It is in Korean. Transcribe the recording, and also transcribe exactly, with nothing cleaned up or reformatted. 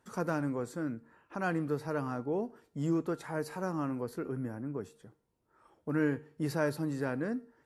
하다는 것은 하나님도 사랑하고 이웃도 잘 사랑하는 것을 의미하는 것이죠. 오늘 이사야 선지자는